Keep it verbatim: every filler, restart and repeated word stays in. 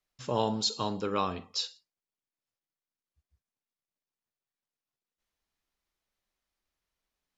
Farms on the right.